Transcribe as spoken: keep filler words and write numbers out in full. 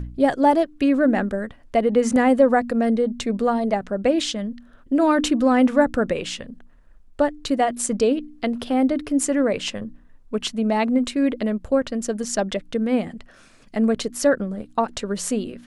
Yet let it be remembered that it is neither recommended to blind approbation nor to blind reprobation, but to that sedate and candid consideration which the magnitude and importance of the subject demand, and which it certainly ought to receive.